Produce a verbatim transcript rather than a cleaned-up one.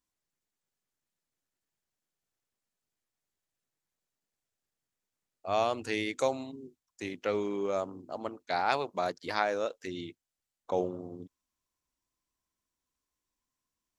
Ờm, thì công thì trừ, ờm, ông anh cả với bà chị hai đó thì cùng